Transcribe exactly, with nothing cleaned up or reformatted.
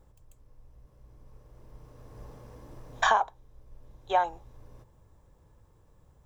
Cup, young.